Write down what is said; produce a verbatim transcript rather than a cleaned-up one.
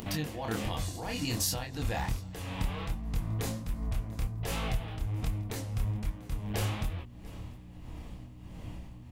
water pump right inside the vac.